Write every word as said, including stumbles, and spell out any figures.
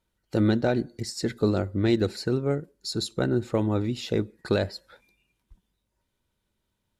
The medal is circular, made of silver, suspended from a V-shaped clasp.